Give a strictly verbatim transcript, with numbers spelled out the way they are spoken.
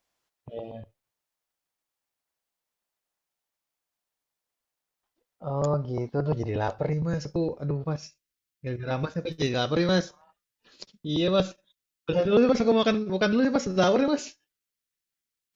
Iya. Oh gitu tuh jadi lapar nih mas. Aku, aduh mas. Gara-gara mas aku jadi lapar nih mas. Iya mas. Udah dulu nih mas, aku makan makan dulu nih mas. Sahur nih mas.